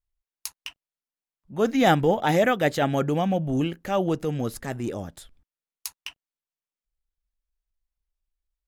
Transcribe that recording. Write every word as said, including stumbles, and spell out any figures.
Godhiambo aheroga chamo oduma mobul kawuotho mos kadhi ot.